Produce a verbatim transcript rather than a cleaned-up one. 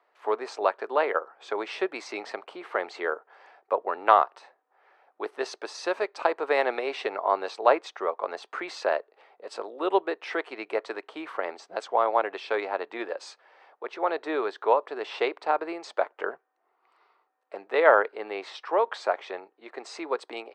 for the selected layer. So we should be seeing some keyframes here, but we're not. With this specific type of animation on this light stroke, on this preset, it's a little bit tricky to get to the keyframes, and that's why I wanted to show you how to do this. What you want to do is go up to the Shape tab of the inspector, and there in the stroke section, you can see what's being